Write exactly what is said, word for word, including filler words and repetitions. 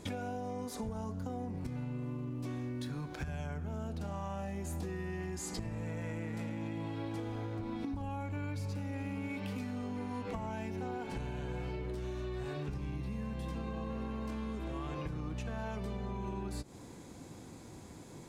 Angels welcome you to paradise this day. Martyrs take you by the hand and lead you to the New Jerusalem.